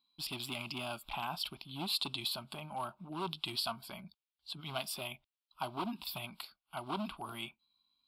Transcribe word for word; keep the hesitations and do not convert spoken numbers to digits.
This gives the idea of past with used to do something or would do something. So you might say, I wouldn't think, I wouldn't worry,